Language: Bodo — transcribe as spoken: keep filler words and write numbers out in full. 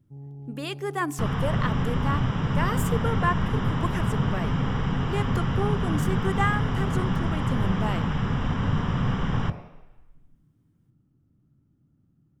बे गोदान सफ्टवेयार आपडेटआ गासैबो बागफोरखौ बोखारजोबबाय। लेपटपखौ गंसे गोदानथार जन्थ्र बायदि मोनबाय।